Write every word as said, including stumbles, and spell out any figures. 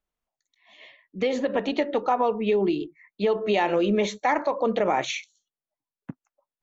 Des de petita tocava el violí i el piano i més tard el contrabaix.